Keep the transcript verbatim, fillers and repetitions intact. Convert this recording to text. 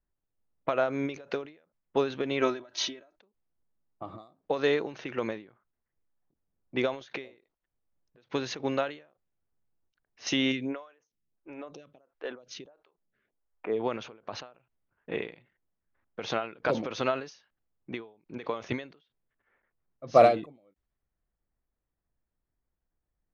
Para mi categoría puedes venir o de bachillerato Ajá. o de un ciclo medio. Digamos que después de secundaria, si no eres, no te da para el bachillerato, que bueno, suele pasar, eh, personal, casos ¿Cómo? personales, digo, de conocimientos, Para, si ¿cómo?